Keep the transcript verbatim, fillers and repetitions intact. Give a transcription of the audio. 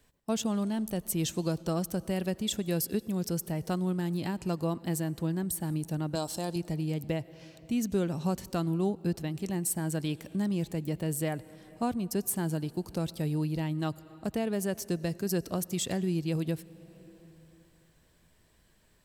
Hasonló nem tetszés fogadta azt a tervet is, hogy az öt-nyolc osztály tanulmányi átlaga ezentúl nem számítana be a felvételi jegybe. tízből hat tanuló, ötvenkilenc százalék nem ért egyet ezzel, harmincöt százalékuk tartja jó iránynak. A tervezet többek között azt is előírja, hogy a